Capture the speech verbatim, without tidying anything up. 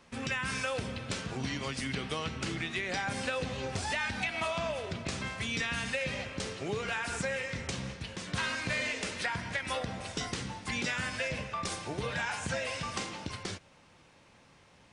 I know we gonna shoot a gun through the jailhouse door. Jack and Mo, feet on there, what I say? I'm there, Jack and Mo, feet on there, what I say?